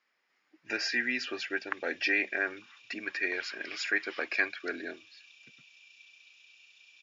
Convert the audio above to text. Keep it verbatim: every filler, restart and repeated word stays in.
The series was written by J. M. DeMatteis and illustrated by Kent Williams.